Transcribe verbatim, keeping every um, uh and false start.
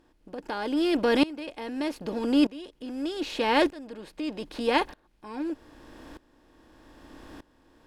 बतालियें ब'रें दे M S धोनी दी इन्नी शैल तंदरुस्ती दिक्खियै अ'ऊं